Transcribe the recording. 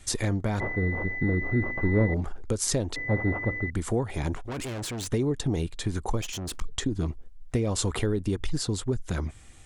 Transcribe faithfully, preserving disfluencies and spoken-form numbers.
ambassadors made haste to Rome, but sent, as instructed beforehand, what answers they were to make to the questions put to them. They also carried the epistles with them.